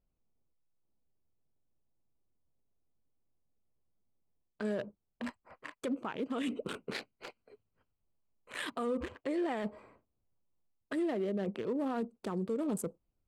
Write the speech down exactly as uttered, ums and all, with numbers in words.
Ờ, chấm phẩy thôi. Ừ, ý là ý là vậy nè, kiểu ờ, chồng tôi rất là sụp,